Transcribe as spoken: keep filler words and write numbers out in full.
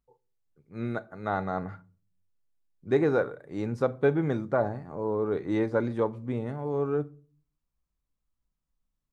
न- ना ना ना। देखिए सर, इन सब पे भी मिलता है और ये सारी जॉब्स भी हैं। और